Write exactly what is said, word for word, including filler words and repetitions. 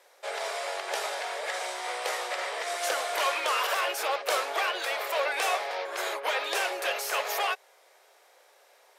Up and rally for love when London so far.